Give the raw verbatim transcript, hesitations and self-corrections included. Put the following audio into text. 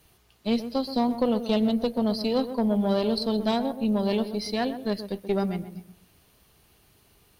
Estos son coloquialmente conocidos como modelo soldado y modelo oficial respectivamente.